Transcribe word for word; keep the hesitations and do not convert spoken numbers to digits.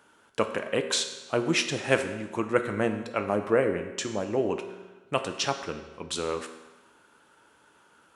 Doctor X, I wish to heaven you could recommend a librarian to my lord, not a chaplain, observe.